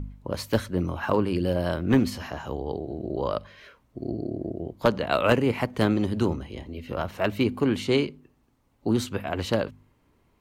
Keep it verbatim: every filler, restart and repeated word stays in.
وأستخدمه وأحوله إلى ممسحة و... وقد أعري حتى من هدومه، يعني أفعل فيه كل شيء ويصبح على شاء